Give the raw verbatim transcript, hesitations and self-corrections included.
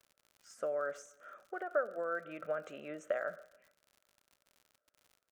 source, whatever word you'd want to use there.